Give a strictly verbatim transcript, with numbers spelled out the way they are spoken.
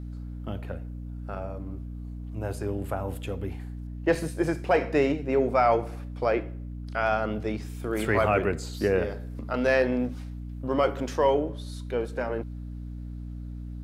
Okay. Um, and there's the all-valve jobby. Yes, this, this is plate D, the all-valve plate, and the three, three hybrids. hybrids yeah. yeah. And then remote controls goes down in